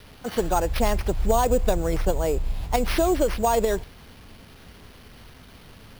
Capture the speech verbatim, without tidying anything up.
Johnson got a chance to fly with them recently and shows us why they're